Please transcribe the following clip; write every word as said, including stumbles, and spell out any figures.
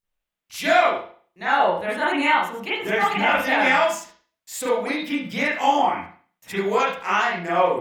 Joe! No, there's nothing else. Let's get this There's nothing else so we can get on to what I know.